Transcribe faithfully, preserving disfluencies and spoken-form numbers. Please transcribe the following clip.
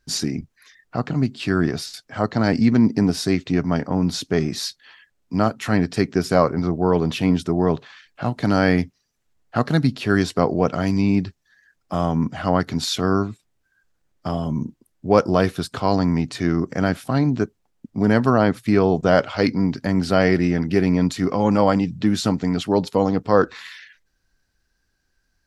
see? How can I be curious? How can I, even in the safety of my own space, not trying to take this out into the world and change the world, how can I, how can I be curious about what I need, um, how I can serve, um, what life is calling me to? And I find that whenever I feel that heightened anxiety and getting into, oh no, I need to do something, this world's falling apart,